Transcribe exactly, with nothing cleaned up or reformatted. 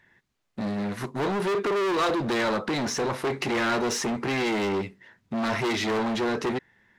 É, v- vamos ver pelo lado dela. Pensa, ela foi criada sempre numa região onde ela teve